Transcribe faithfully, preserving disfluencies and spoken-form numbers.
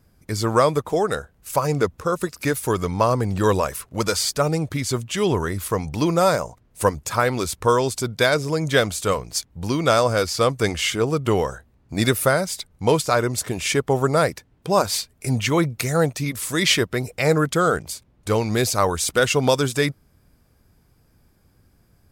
is around the corner. Find the perfect gift for the mom in your life with a stunning piece of jewelry from Blue Nile. From timeless pearls to dazzling gemstones, Blue Nile has something she'll adore. Need it fast? Most items can ship overnight. Plus, enjoy guaranteed free shipping and returns. Don't miss our special Mother's Day.